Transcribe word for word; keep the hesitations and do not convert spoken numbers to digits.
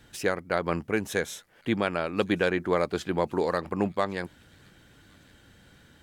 Siar Diamond Princess, di mana lebih dari dua ratus lima puluh orang penumpang yang